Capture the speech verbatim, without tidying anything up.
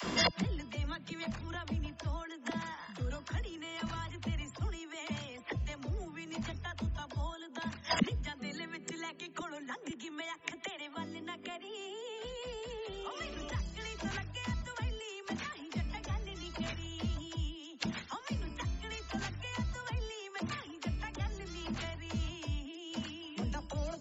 दिल दे मकी वे पूरा भी नहीं तोड़दा दूरों खड़ी ने आवाज तेरी सुनी वे सत्ते मुंह भी नहीं जट्टा तू ता बोलदा निजा दिल विच लेके कोलों लंघ गई मैं अख तेरे वल ना करी ओ मैनू चकनी तो लगे तू वैली मैं ताही जट्टा गल नहीं करी ओ मैनू चकनी तो लगे तू वैली मैं ताही जट्टा गल नहीं करी मुंडा